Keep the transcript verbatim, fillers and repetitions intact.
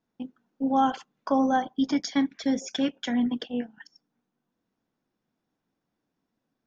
Worf, Gola each attempt to escape during the chaos.